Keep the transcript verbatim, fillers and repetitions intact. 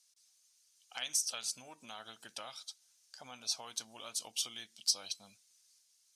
Einst als Notnagel gedacht, kann man es heute wohl als obsolet bezeichnen.